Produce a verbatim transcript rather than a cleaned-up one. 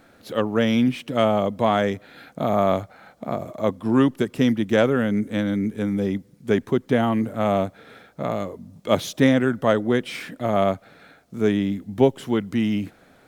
It's arranged uh, by uh, uh, a group that came together, and and, and they they put down uh, uh, a standard by which uh, the books would be